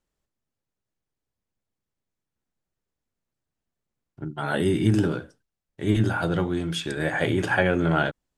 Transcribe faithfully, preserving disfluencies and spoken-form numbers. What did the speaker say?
مع ايه ايه اللي ايه اللي هضربه يمشي ده؟ ايه الحاجة اللي معاه؟